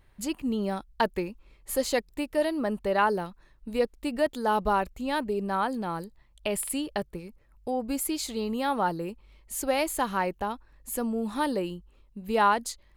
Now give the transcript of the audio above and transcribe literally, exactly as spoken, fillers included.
ਸਮਾਜਿਕ ਨਿਆਂ ਅਤੇ ਸਸ਼ਕਤੀਕਰਨ ਮੰਤਰਾਲਾ ਵਿਅਕਤੀਗਤ ਲਾਭਾਰਥੀਆਂ ਦੇ ਨਾਲ ਨਾਲ ਐੱਸਸੀ ਅਤੇ ਓਬੀਸੀ ਸ਼੍ਰੇਣੀਆਂ ਵਾਲੇ ਸਵੈ ਸਹਾਇਤਾ ਸਮੂਹਾਂ ਲਈ ਵਿਆਜ